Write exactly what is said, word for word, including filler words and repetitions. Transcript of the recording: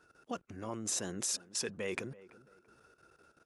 "What nonsense," said Bacon.